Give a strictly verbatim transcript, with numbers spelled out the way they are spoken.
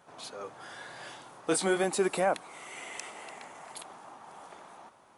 So let's move into the cab.